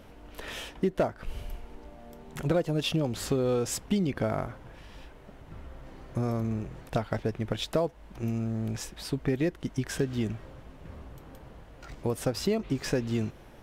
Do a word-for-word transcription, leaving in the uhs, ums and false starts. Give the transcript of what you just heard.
Итак, давайте начнем с спинника. Эм, так, опять не прочитал. М-м, супер редкий икс один. Вот совсем икс один